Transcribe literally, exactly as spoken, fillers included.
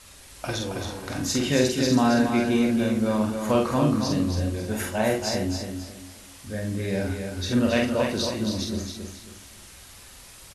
Also ganz sicher ist es mal gegeben, wenn wir vollkommen sind, wenn wir befreit sind, wenn wir das Himmelreich Gottes in uns nutzen.